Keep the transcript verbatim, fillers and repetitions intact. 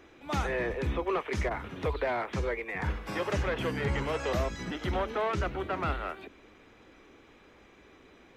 Eh, soc un africà, soc de, soc de Guinea. Jo prefereixo mi Ikimoto. Ikimoto de puta maja.